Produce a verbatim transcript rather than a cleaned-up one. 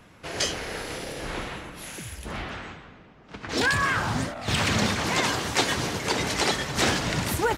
Swift